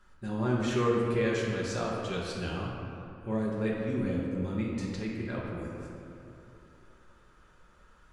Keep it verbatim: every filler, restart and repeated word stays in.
Now I'm short of cash myself just now, or I'd let you have the money to take it up with.